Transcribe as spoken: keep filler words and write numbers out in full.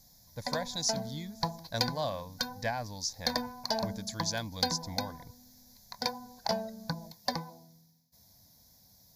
The freshness of youth and love dazzles him with its resemblance to morning.